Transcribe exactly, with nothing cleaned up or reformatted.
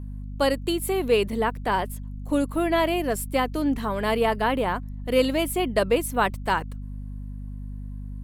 परतीचे वेध लागताच खुळखुळणारे रस्त्यातून धावणाऱ्या गाड्या रेल्वेचे डबेच वाटतात.